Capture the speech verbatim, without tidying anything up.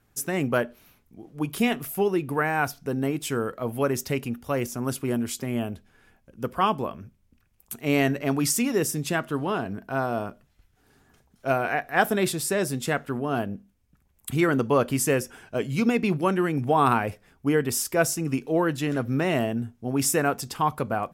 thing, but we can't fully grasp the nature of what is taking place unless we understand the problem. And and we see this in chapter one. Uh, uh, Athanasius says in chapter one, here in the book, he says, uh, you may be wondering why we are discussing the origin of men when we set out to talk about